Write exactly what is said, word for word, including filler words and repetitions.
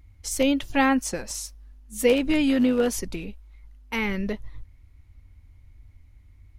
Saint Francis Xavier University, and